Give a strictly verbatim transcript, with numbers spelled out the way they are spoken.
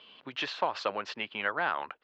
We just saw someone sneaking around.